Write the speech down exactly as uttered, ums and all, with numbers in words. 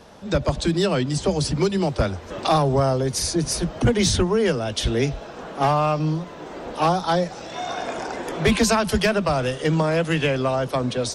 d'appartenir à une histoire aussi monumentale? Oh well, it's it's pretty surreal actually. Um, I, I because I forget about it in my everyday life. I'm just